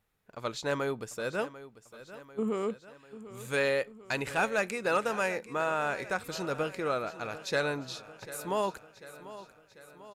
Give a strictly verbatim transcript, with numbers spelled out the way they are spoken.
אבל שניהם היו בסדר. ואני חייב להגיד, אני לא יודע מה איתך, לפני שנדבר כאילו על הצ'אלנג' עצמו,